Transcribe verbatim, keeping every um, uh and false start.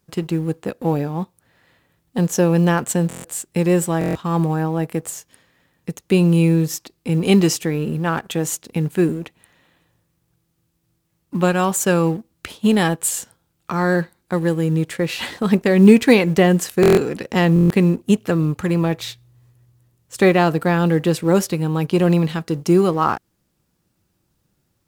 to do with the oil. And so in that sense, it's, it is like palm oil, like it's it's being used in industry, not just in food. But also peanuts are a really nutrition, like they're a nutrient-dense food, and you can eat them pretty much straight out of the ground or just roasting them. Like you don't even have to do a lot.